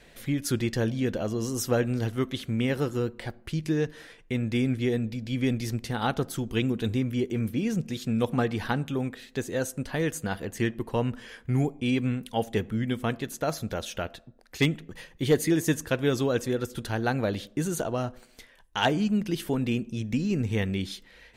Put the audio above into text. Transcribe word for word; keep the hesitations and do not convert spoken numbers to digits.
viel zu detailliert. Also es ist, weil halt wirklich mehrere Kapitel, in denen wir, in die, die wir in diesem Theater zubringen und in dem wir im Wesentlichen nochmal die Handlung des ersten Teils nacherzählt bekommen. Nur eben auf der Bühne fand jetzt das und das statt. Klingt, ich erzähle es jetzt gerade wieder so, als wäre das total langweilig. Ist es aber eigentlich von den Ideen her nicht.